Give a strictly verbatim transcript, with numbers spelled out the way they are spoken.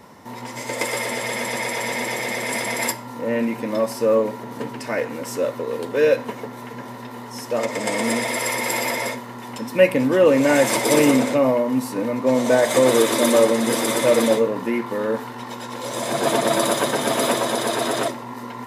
And you can also tighten this up a little bit. Stop it on it. It's making really nice clean combs, and I'm going back over some of them just to cut them a little deeper.